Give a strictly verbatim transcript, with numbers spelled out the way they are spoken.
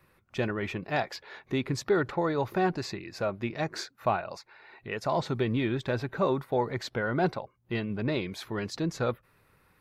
Generation X, the conspiratorial fantasies of the X-Files. It's also been used as a code for experimental, in the names, for instance, of